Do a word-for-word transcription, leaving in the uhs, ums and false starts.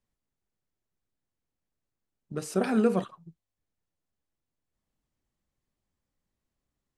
بس راح الليفر.